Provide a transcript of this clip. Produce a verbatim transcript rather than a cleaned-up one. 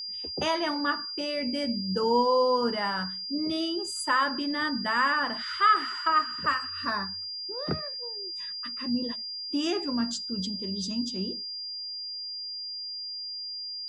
Ela é uma perdedora, nem sabe nadar. Ha, ha, ha, ha. Hum, a Camila teve uma atitude inteligente aí?